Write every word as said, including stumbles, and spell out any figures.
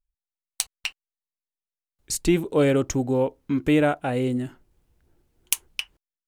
Steve ohero tugo mpira ahinya